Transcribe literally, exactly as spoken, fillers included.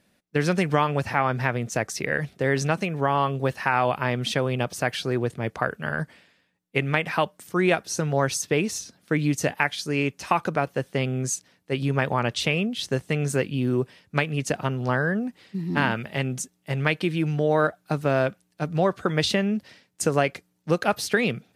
there's nothing wrong with how I'm having sex here. There's nothing wrong with how I'm showing up sexually with my partner. It might help free up some more space for you to actually talk about the things that you might want to change, the things that you might need to unlearn, mm-hmm. um, and and might give you more of a, a more permission to like look upstream